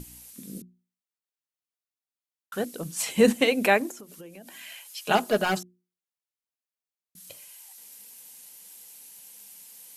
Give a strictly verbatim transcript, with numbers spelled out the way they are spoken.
Schritt, um es in Gang zu bringen. Ich glaube, da darfst